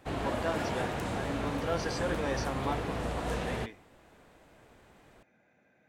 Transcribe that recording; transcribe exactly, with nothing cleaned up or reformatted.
Importancia: al encontrarse cerca de San Marcos de Montenegrino.